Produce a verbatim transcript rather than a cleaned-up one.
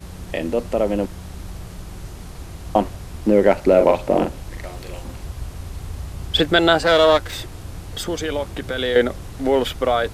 En tot tarvinnut. Nykähtelee vastaan. Sitten mennään seuraavaksi susilokkipeliin Wolfsbrite